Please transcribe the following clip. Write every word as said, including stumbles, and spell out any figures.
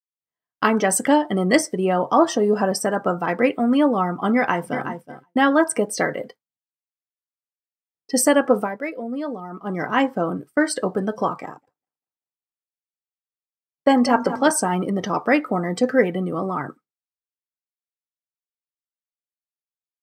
I'm Jessica, and in this video, I'll show you how to set up a vibrate-only alarm on your iPhone. Your iPhone. Now let's get started. To set up a vibrate-only alarm on your iPhone, first open the Clock app. Then tap the plus sign in the top right corner to create a new alarm.